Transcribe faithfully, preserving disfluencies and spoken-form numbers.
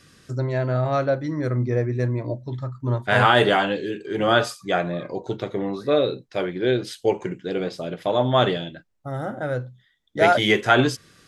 Yani hala bilmiyorum girebilir miyim okul takımına Yani falan. hayır yani ü- üniversite yani okul takımımızda tabii ki de spor kulüpleri vesaire falan var yani. Aha, evet. Ya Peki yeterli